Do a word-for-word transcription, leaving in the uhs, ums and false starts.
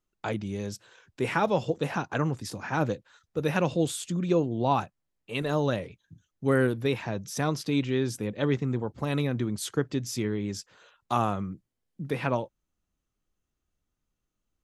ideas. They have a whole, they have, I don't know if they still have it, but they had a whole studio lot in L A where they had sound stages, they had everything. They were planning on doing scripted series. Um, they had a,